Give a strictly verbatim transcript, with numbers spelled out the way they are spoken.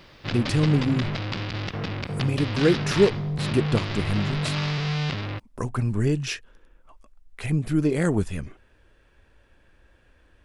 They tell me you, you made a great trip to get Doctor Hendricks. Broken Bridge. Came through the air with him.